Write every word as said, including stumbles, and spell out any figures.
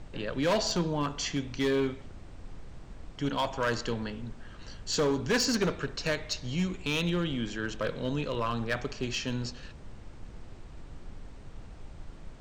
Yeah, we also want to give do an authorized domain. So this is going to protect you and your users by only allowing the applications